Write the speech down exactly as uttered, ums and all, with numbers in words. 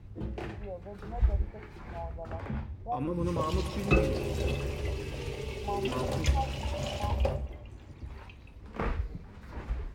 Ama bunu Mahmut bilmiyor. Mahmut.